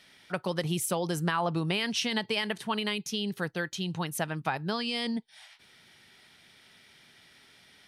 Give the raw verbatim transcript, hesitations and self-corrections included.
article that he sold his Malibu mansion at the end of twenty nineteen for thirteen point seven five million dollars.